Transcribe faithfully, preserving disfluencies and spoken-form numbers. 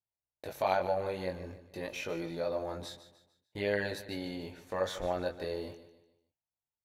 to five only and didn't show you the other ones. Here is the first one that they